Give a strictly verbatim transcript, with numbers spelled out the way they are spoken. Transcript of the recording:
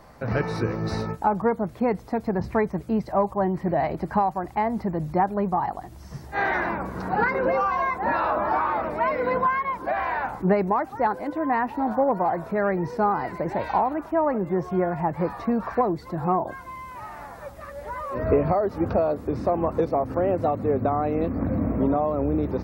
At six. A group of kids took to the streets of East Oakland today to call for an end to the deadly violence. What do we want? No. When do we want it? Now. They marched down International Boulevard carrying signs. They say all the killings this year have hit too close to home. It hurts because it's some it's our friends out there dying, you know, and we need to